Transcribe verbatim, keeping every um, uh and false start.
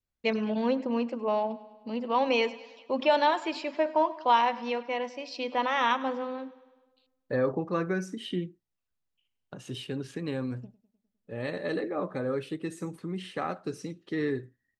É muito, muito bom, muito bom mesmo. O que eu não assisti foi Conclave, e eu quero assistir, tá na Amazon, né? É, o Conclave eu assisti, assisti no cinema. É, é legal, cara. Eu achei que ia ser um filme chato, assim, porque